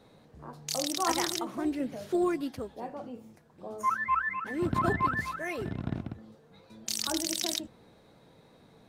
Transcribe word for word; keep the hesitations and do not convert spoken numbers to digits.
Uh, oh, you got I got one hundred forty tokens. Yeah, I got these. Uh, I need tokens straight. one hundred twenty.